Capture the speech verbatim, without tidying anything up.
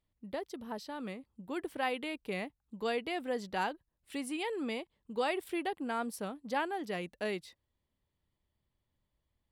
Dutch भाषामे good फ्राइडेकेँ गोएडे वृजडाग, फ्रीजियनमे गोएडफ्रीडक नामसँ जानल जाइत अछि।